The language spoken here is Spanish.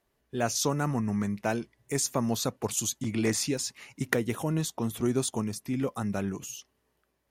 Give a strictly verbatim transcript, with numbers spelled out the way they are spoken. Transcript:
La zona monumental es famosa por sus iglesias y callejones construidos con estilo andaluz.